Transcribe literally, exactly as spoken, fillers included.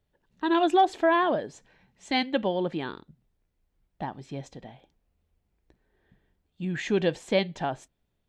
And I was lost for hours. Send a ball of yarn. That was yesterday. You should have sent us